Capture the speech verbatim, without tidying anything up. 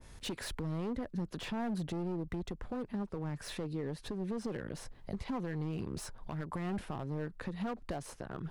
She explained that the child's duty would be to point out the wax figures to the visitors and tell their names, while her grandfather could help dust them.